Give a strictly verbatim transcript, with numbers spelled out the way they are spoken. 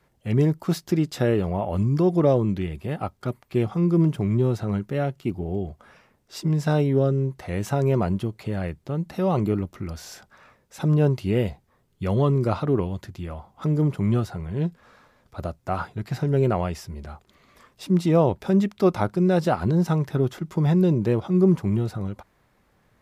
에밀 쿠스트리차의 영화 언더그라운드에게 아깝게 황금 종려상을 빼앗기고 심사위원 대상에 만족해야 했던 테오 앙겔로플러스. 삼 년 뒤에 영원과 하루로 드디어 황금 종려상을 받았다. 이렇게 설명이 나와 있습니다. 심지어 편집도 다 끝나지 않은 상태로 출품했는데 황금 종려상을